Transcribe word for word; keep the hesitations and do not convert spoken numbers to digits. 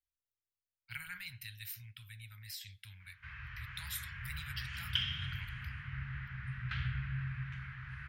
Raramente il defunto veniva messo in tombe, piuttosto veniva gettato in una grotta.